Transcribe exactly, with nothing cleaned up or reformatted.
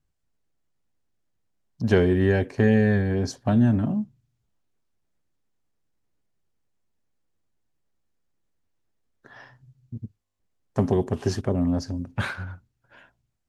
Yo diría que España, ¿no? Tampoco participaron en la segunda.